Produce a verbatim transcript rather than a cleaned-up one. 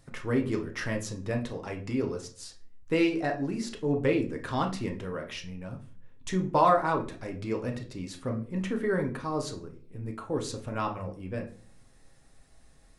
Regular transcendental idealists, they at least obey the Kantian direction enough to bar out ideal entities from interfering causally in the course of phenomenal events.